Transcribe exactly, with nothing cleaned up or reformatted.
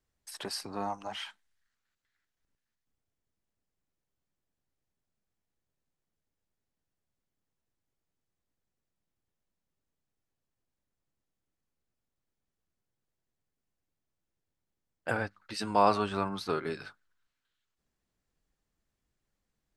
Stresli dönemler. Evet, bizim bazı hocalarımız da öyleydi.